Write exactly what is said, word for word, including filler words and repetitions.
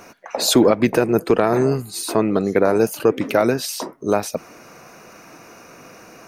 Su hábitat natural son manglares tropicales, las